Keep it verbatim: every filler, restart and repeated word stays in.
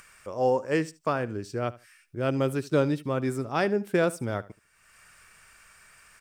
Oh, echt peinlich, ja. Kann man sich da nicht mal diesen einen Vers merken?